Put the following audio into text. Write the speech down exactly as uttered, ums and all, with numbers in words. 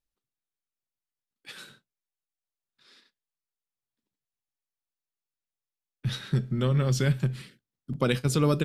No, no, o sea, tu pareja solo va a